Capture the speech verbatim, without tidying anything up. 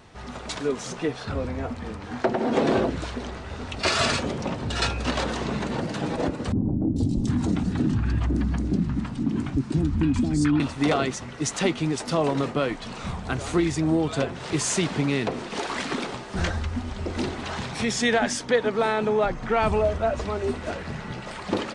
Little skiff's holding up here. The ice is taking its toll on the boat, and freezing water is seeping in. If you see that spit of land, all that gravel, that's my new boat.